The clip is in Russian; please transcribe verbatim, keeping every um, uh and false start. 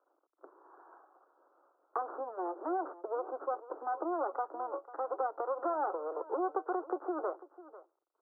Афина, знаешь, я сейчас посмотрела, как мы когда-то разговаривали, и это просто чудо.